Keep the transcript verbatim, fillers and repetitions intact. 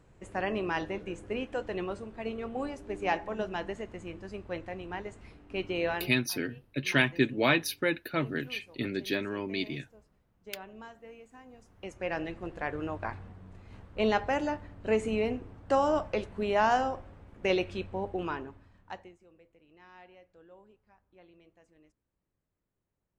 Bienestar Animal del distrito. Tenemos un cariño muy especial por los más de setecientos cincuenta animales que llevan. Cancer attracted widespread coverage in the general media. Llevan más de diez años esperando encontrar un hogar. En La Perla reciben todo el cuidado del equipo humano, atención veterinaria, etológica y alimentación.